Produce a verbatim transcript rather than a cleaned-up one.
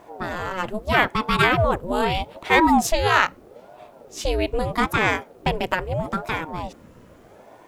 มาทุกอย่างเป็นไปได้หมดเว้ยถ้ามึงเชื่อชีวิตมึงก็จะเป็นไปตามที่มึงต้องการเลย